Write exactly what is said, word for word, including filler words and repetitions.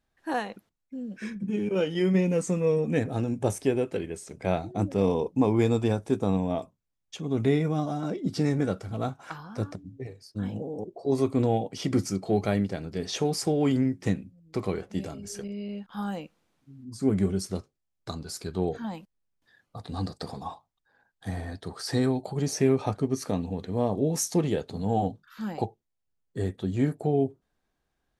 はい。うんうん。で、まあ、有名なそのね、あのバスキアだったりですとか、あうん。と、まあ、上野でやってたのは、ちょうど令和いちねんめだったかな、だっあたので、そあ、はい。の皇族の秘仏公開みたいので、正倉院展とかをやっていたんですよ。へえ、はい。すごい行列だったんですけど、はい。あと何だったかな。えっと、西洋、国立西洋博物館の方では、オーストリアとのはい。こ、えっと、友好